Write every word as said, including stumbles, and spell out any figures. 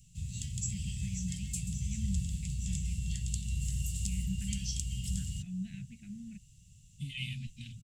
estetika yang baik ya, maksudnya membantu ekstra gitu ya. Entah atau enggak, tapi kamu ngerti. Iya iya benar.